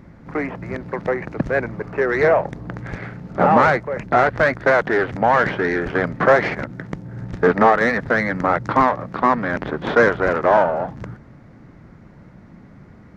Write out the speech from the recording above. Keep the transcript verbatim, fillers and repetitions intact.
increase the infiltration of men and materiel. Uh, Mike, I think that is Marcy's impression. There's not anything in my com comments that says that at all.